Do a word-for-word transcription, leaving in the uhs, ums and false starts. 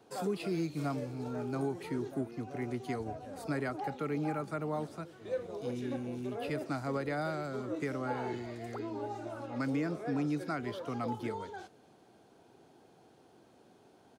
В случае нам на общую кухню прилетел снаряд, который не разорвался. И, честно говоря, первый момент мы не знали, что нам делать.